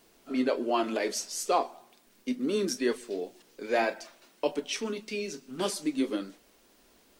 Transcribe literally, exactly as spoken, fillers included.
mean that one life stopped. It means, therefore, that opportunities must be given